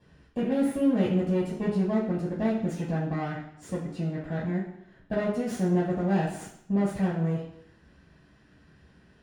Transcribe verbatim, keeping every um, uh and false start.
"It may seem late in the day to bid you welcome to the bank, Mister Dunbar," said the junior partner, "but I do so nevertheless, most heartily."